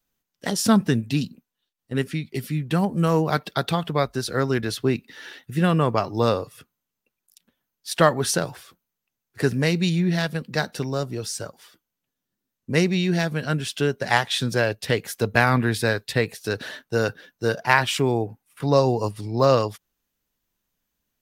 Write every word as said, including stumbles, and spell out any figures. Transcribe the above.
That's something deep. And if you if you don't know, I, I talked about this earlier this week. If you don't know about love, start with self, because maybe you haven't got to love yourself. Maybe you haven't understood the actions that it takes, the boundaries that it takes, the the the actual flow of love